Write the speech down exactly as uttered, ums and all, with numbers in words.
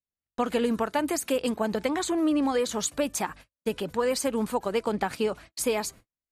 Porque lo importante es que en cuanto tengas un mínimo de sospecha de que puede ser un foco de contagio, seas